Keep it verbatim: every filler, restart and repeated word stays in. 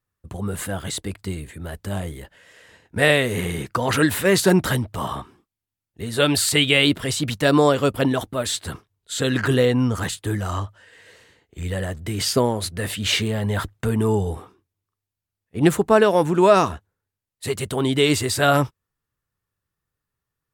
pour me faire respecter vu ma taille. Mais quand je le fais, ça ne traîne pas. Les hommes s'égayent précipitamment et reprennent leur poste. Seul Glenn reste là. Il a la décence d'afficher un air penaud. « Il ne faut pas leur en vouloir. C'était ton idée, c'est ça ?»